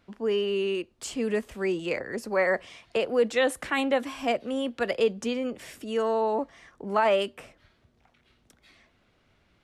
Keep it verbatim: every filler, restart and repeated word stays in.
two to three years where it would just kind of hit me, but it didn't feel like